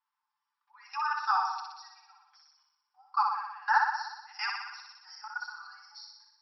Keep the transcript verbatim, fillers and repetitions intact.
Obriu els ous quinze minuts. Un cop remullats, peleu-los i talleu-los a rodells.